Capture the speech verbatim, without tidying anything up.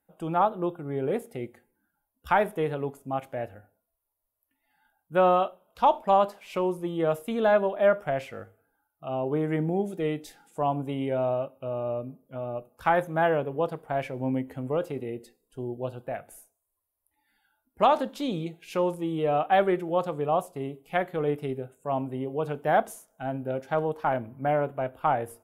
do not look realistic, Pi's data looks much better. The top plot shows the uh, sea level air pressure. Uh, we removed it from the uh, uh, uh, Pi's measured water pressure when we converted it to water depth. Plot G shows the uh, average water velocity calculated from the water depth and the travel time measured by Pi's